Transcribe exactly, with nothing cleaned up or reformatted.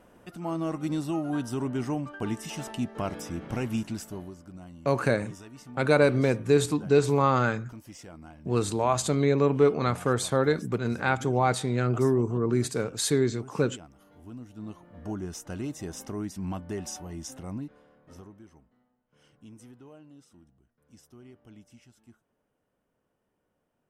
Поэтому оно организовывает за рубежом политические партии, правительства в изгнании. Okay, I gotta admit, this this line was lost on me a little bit when I first heard it, but then after watching Young Guru, who released a series of clips, вынужденных более столетия строить модель своей страны за рубежом. Индивидуальные судьбы, история политических